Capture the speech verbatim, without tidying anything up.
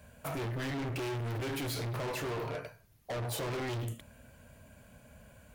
The agreement gave religious and cultural autonomy